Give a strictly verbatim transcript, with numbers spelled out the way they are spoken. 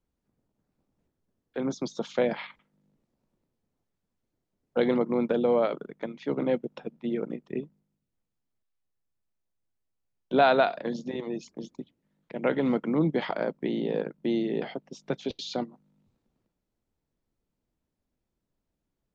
فيلم اسمه السفاح. الراجل المجنون ده اللي هو كان فيه أغنية بتهديه، أغنية إيه؟ لا لا، مش دي مش, مش دي. كان راجل مجنون بيح... بي... بيحط ستات في الشمع.